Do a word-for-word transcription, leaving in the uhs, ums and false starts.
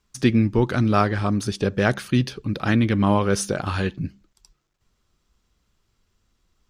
einstigen Burganlage haben sich der Bergfried und einige Mauerreste erhalten.